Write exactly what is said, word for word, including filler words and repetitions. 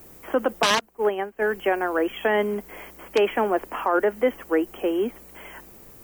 So the Bob Glanzer generation station was part of this rate case.